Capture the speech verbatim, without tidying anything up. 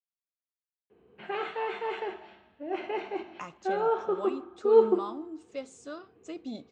À quel point tout le monde fait ça, tu sais, puis